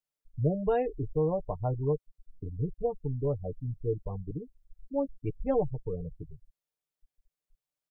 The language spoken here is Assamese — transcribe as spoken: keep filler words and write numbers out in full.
মুম্বাইৰ ওচৰৰ পাহাৰবোৰত এনেকুৱা সুন্দৰ হাইকিং ট্ৰেইল পাম বুলি মই কেতিয়াও আশা কৰা নাছিলোঁ।